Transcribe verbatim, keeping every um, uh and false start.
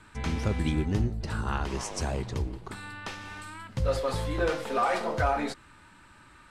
verbliebenen Tageszeitung. Das, was viele vielleicht noch gar nicht